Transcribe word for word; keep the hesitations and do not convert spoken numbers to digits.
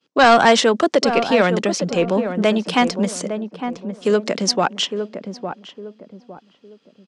Well, I shall put the ticket well, here on the dressing table, then you can't miss it. He looked at his watch.